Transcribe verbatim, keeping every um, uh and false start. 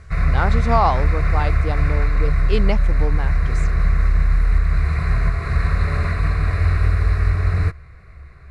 Not at all, replied the unknown with ineffable majesty.